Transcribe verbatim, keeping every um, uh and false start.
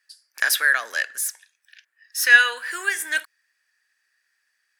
That's where it all lives. So, who is Nicole?